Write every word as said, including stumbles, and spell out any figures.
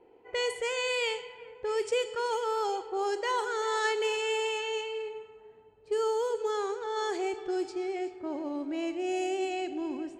से तुझको खुदा ने चूमा है तुझको मेरे मुस्तफा।